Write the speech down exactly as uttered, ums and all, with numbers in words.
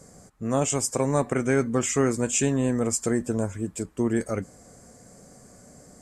Наша страна придает большое значение миростроительной архитектуре Организации Объединенных Наций.